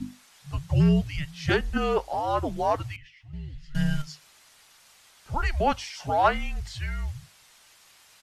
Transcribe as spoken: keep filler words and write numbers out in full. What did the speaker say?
the goal, the agenda on a lot of these rules is pretty much trying to